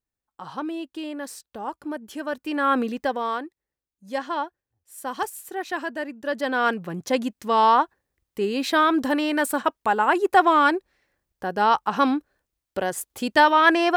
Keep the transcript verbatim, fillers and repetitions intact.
अहमेकेन स्टाक्-मध्यवर्तिना मिलितवान् यः सहस्रशः दरिद्रजनान् वञ्चयित्वा तेषां धनेन सह पलायितवान्, तदा अहं प्रस्थितवानेव।